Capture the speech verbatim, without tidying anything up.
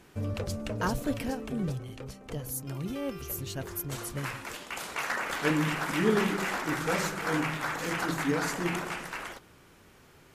Africa Uninet, das neue Wissenschaftsnetzwerk. I'm really impressed and enthusiastic